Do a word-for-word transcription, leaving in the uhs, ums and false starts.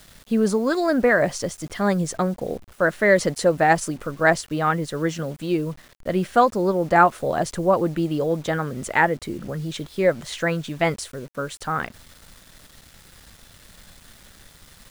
He was a little embarrassed as to telling his uncle, for affairs had so vastly progressed beyond his original view that he felt a little doubtful as to what would be the old gentleman's attitude when he should hear of the strange events for the first time.